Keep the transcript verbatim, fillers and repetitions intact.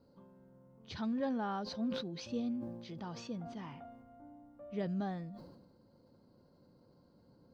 承认了从祖先直到现在，人们